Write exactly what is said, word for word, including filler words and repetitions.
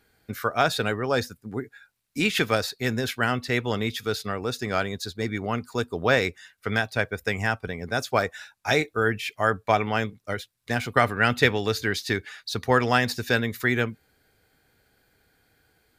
And for us, and I realize that we, each of us in this roundtable and each of us in our listening audience is maybe one click away from that type of thing happening. And that's why I urge our bottom line, our National Crawford Roundtable listeners to support Alliance Defending Freedom.